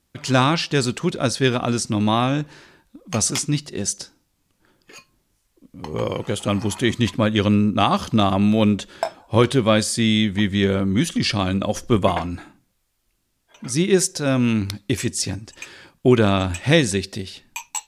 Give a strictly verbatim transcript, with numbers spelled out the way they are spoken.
Clark, der so tut, als wäre alles normal, was es nicht ist. Äh, gestern wusste ich nicht mal ihren Nachnamen und heute weiß sie, wie wir Müslischalen aufbewahren. Sie ist ähm, effizient oder hellsichtig.